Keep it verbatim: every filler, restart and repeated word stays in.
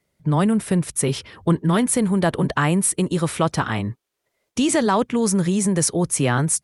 neunundfünfzig und neunzehnhunderteins in ihre Flotte ein. Diese lautlosen Riesen des Ozeans